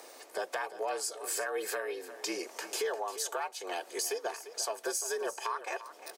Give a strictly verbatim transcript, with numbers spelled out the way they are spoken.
that that was very, very deep. Here, where I'm scratching it, you see that? So if this is in your pocket,